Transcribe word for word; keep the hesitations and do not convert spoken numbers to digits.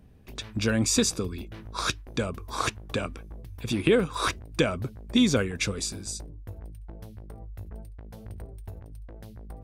During systole, dub, dub. If you hear dub, these are your choices.